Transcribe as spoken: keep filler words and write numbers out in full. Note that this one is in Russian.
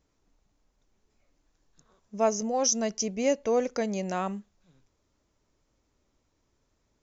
возможно тебе только не нам